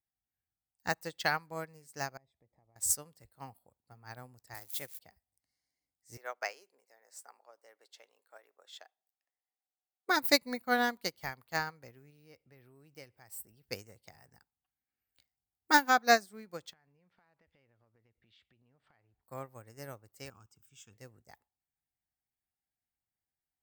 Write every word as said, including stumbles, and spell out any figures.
حتی چند بار نیز لبش به تبسم تکان خورد و مرا متعجب کرد، زیرا بعید می‌دانستم قادر به چنین کاری باشد. من فکر می‌کنم که کم کم به روی, به روی دلپستگی پیدا کردم. من قبل از روی با چندین فرد غیرقابل پیش‌بینی و فریبکار وارد رابطه عاطفی شده بودم.